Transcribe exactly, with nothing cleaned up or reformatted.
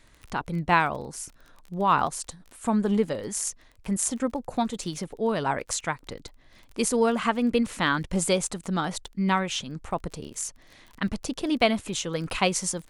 up in barrels, whilst from the livers considerable quantities of oil are extracted, this oil having been found possessed of the most nourishing properties, and particularly beneficial in cases of